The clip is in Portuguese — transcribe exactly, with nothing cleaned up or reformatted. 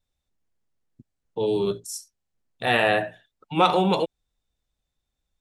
Putz. É. Uma, uma,